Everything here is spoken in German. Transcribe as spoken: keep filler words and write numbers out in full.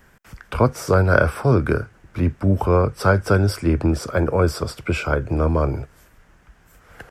Trotz seiner Erfolge blieb Bucher Zeit seines Lebens ein äußerst bescheidener Mann.